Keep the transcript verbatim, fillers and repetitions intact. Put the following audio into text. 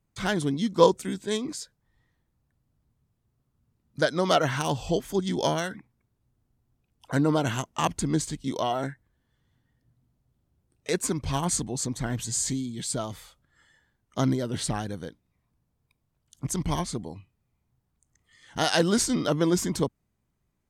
times when you go through things that no matter how hopeful you are, or no matter how optimistic you are, it's impossible sometimes to see yourself on the other side of it. It's impossible. I, I listen, I've been listening to a